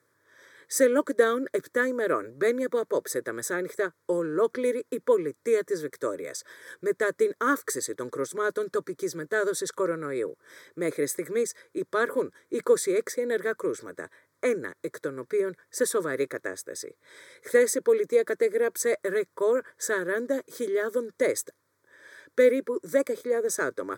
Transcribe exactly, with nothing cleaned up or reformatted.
Σε lockdown επτά ημερών μπαίνει από απόψε τα μεσάνυχτα ολόκληρη η πολιτεία της Βικτόριας, μετά την αύξηση των κρουσμάτων τοπικής μετάδοσης κορονοϊού. Μέχρι στιγμής υπάρχουν είκοσι έξι ενεργά κρούσματα, ένα εκ των οποίων σε σοβαρή κατάσταση. Χθες η πολιτεία κατέγραψε ρεκόρ σαράντα χιλιάδες τεστ. Περίπου δέκα χιλιάδες άτομα